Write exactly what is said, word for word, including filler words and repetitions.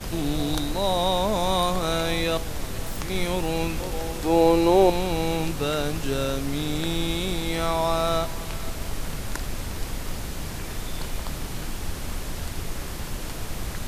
الله يغفر الذنوب جميعا